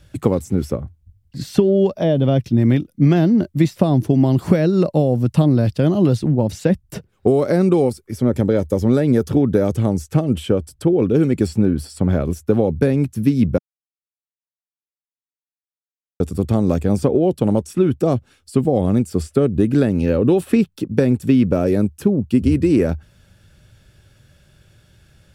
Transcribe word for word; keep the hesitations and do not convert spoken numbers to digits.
av att snusa. Så är det verkligen, Emil. Men visst fan får man skäll av tandläkaren alldeles oavsett. Och ändå, som jag kan berätta, som länge trodde att hans tandkött tålde hur mycket snus som helst. Det var Bengt Wiberg. Och tandläkaren sa åt honom att sluta, så var han inte så stöddig längre. Och då fick Bengt Wiberg en tokig idé.